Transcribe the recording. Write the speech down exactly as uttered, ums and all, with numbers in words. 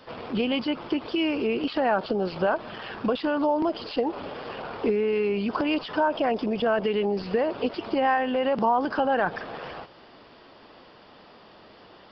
Gelecekteki iş hayatınızda başarılı olmak için e, yukarıya çıkarkenki mücadelenizde etik değerlere bağlı kalarak